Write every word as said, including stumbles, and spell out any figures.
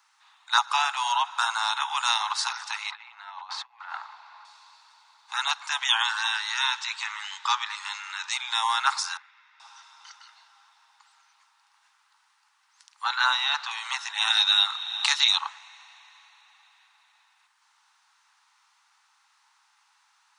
لقالوا ربنا لولا أرسلت إلينا رسولا فنتبع آياتك من قبل أن نذل ونخزى. والآيات بمثل هذا كثيرة.